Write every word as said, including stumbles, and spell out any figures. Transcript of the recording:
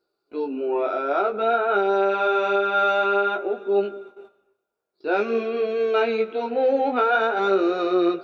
وآباؤكم سميتموها أنتم